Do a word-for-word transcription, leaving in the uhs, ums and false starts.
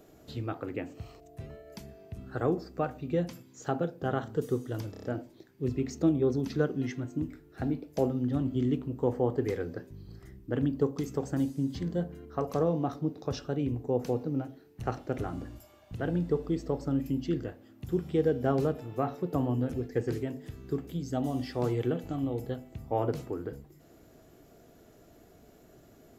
kema qilgan. Rauf Parfiga Sabr daraxti to'plamidan O'zbekiston Yozuvchilar uyushmasining Hamid Olimjon yillik mukofoti berildi. bir ming to'qqiz yuz to'qson ikkinchi yilda Xalqaro Mahmud Qoshqariy mukofoti bilan taqdirlandi. bir ming to'qqiz yuz to'qson uchinchi yilda Turkiyada davlat vaqfi tomonidan o'tkazilgan Turkiy zamon shoirlar tanlovida g'olib bo'ldi.